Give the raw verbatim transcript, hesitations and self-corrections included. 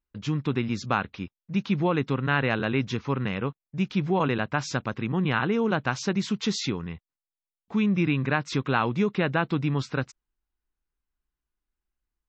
aggiunto degli sbarchi, di chi vuole tornare alla legge Fornero, di chi vuole la tassa patrimoniale o la tassa di successione. Quindi ringrazio Claudio che ha dato dimostrazione